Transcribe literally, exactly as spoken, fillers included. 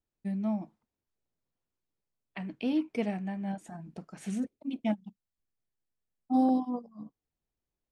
の、あの、榮倉奈々さんとか鈴木亜美ちゃんとか。そう。